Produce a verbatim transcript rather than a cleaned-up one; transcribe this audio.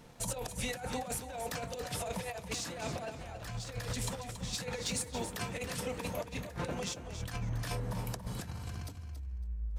São vira doação pra toda a favela, vestir a balada. Chega de fogo, chega de estudo, haters pro bem, pode que tamo junto.